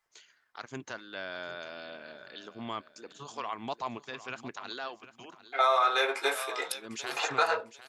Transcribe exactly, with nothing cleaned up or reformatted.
عارف انت ال- اللي هم بتدخل على المطعم وتلاقي الفراخ متعلقه وبتدور. اه اللي هي بتلف دي. آه، مش عارف بتحبها؟ اسمها.